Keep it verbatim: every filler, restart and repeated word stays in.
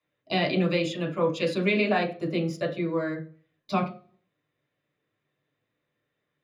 uh, innovation approaches. So really like the things that you were talking